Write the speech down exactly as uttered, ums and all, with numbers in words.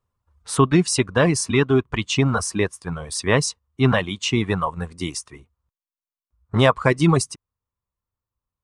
Суды всегда исследуют причинно-следственную связь и наличие виновных действий. Необходимость